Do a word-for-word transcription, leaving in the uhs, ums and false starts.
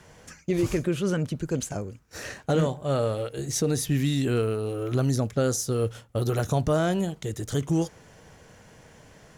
Il y avait quelque chose un petit peu comme ça, oui. Alors, euh, il s'en est suivi euh, la mise en place euh, de la campagne, qui a été très courte.